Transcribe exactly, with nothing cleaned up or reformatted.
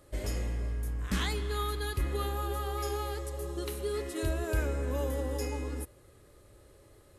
I know not what the future holds.